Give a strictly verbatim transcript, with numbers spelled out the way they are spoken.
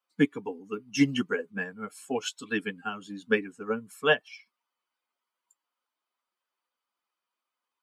despicable that gingerbread men are forced to live in houses made of their own flesh.